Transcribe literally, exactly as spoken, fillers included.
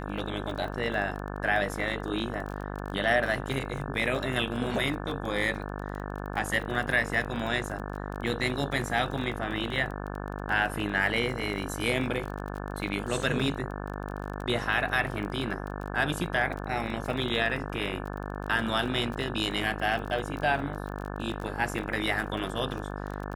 lo que me contaste de la travesía de tu hija. Yo la verdad es que espero en algún momento poder hacer una travesía como esa. Yo tengo pensado con mi familia a finales de diciembre, si Dios lo permite, viajar a Argentina a visitar a unos familiares que anualmente vienen acá a visitarnos y pues ah, siempre viajan con nosotros.